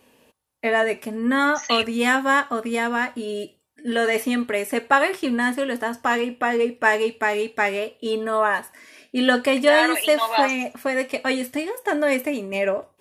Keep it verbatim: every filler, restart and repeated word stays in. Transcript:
Era de que no, sí. odiaba, odiaba y lo de siempre, se paga el gimnasio, lo estás pague y pague y pague y pague y pague y no vas. Y lo que yo claro, hice no fue, fue de que, oye, estoy gastando este dinero